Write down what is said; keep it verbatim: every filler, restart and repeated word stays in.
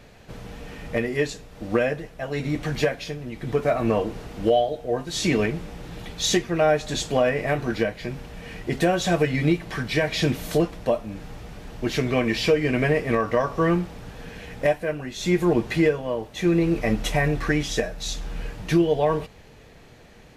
And it is red L E D projection, and you can put that on the wall or the ceiling. Synchronized display and projection. It does have a unique projection flip button, which I'm going to show you in a minute in our darkroom. F M receiver with P L L tuning and ten presets. Dual alarm.